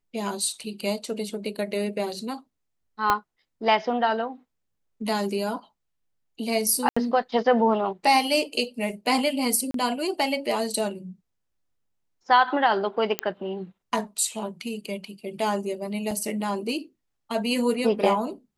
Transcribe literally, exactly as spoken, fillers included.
प्याज ठीक है, छोटे छोटे कटे हुए प्याज ना। हाँ, लहसुन डालो। डाल दिया। अब लहसुन। इसको अच्छे से भूनो। पहले एक मिनट, पहले लहसुन डालूं या पहले प्याज डालूं? साथ में डाल दो, कोई दिक्कत नहीं है। अच्छा ठीक है ठीक है, डाल दिया मैंने, लहसुन डाल दी। अब ये हो रही है ठीक है। ब्राउन।